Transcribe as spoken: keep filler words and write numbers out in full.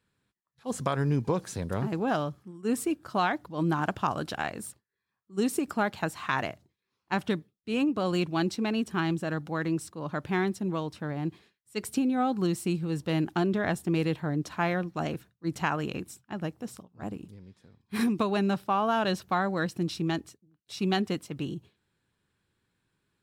Tell us about her new book, Sandra. I will. Lucy Clark Will Not Apologize. Lucy Clark has had it. After being bullied one too many times at her boarding school her parents enrolled her in, sixteen-year-old Lucy, who has been underestimated her entire life, retaliates. I like this already. Yeah, me too. But when the fallout is far worse than she meant she meant it to be,